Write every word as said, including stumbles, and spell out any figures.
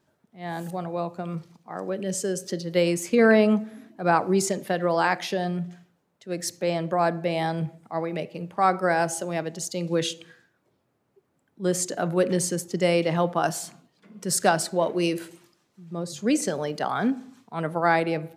and want to welcome our witnesses to today's hearing about recent federal action to expand broadband. Are we making progress? And we have a distinguished list of witnesses today to help us discuss what we've most recently done on a variety of